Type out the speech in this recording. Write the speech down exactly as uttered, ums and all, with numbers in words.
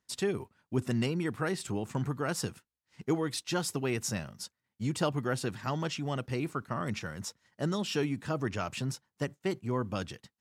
too, with the Name Your Price tool from Progressive. It works just the way it sounds. You tell Progressive how much you want to pay for car insurance, and they'll show you coverage options that fit your budget.